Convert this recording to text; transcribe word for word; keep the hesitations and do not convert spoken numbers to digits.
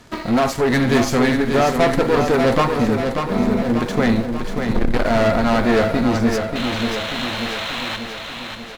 And that's what you're going to do. So we, if I put a little bit of a backing in between, between, you get uh, an idea. I keep using this.